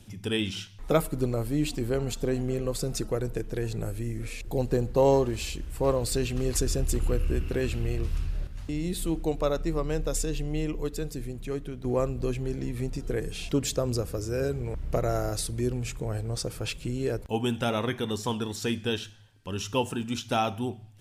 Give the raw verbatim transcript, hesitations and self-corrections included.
vinte e três. Tráfico de navios, tivemos três mil novecentos e quarenta e três navios. Contentores foram seis mil seiscentos e cinquenta e três mil. E isso comparativamente a seis mil oitocentos e vinte e oito do ano dois mil e vinte e três. Tudo estamos a fazer para subirmos com a nossa fasquia. Aumentar a arrecadação de receitas para os cofres do Estado